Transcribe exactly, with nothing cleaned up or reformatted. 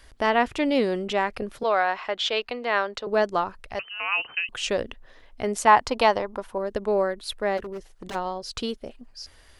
That afternoon, Jack and Flora had shaken down to wedlock as should, and sat together before the board spread with the dolls' tea things.